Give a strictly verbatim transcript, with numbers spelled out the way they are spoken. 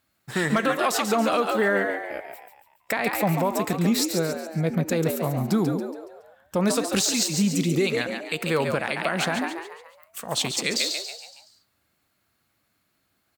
Maar dat als ik dan ook weer kijk van wat ik het liefste met mijn telefoon doe, dan is dat precies die drie dingen. Ik wil bereikbaar zijn, voor als iets is.